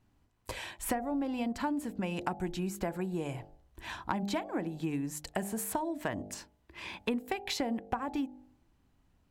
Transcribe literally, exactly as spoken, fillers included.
Several million tonnes of me are produced every year. I'm generally used as a solvent. In fiction, baddie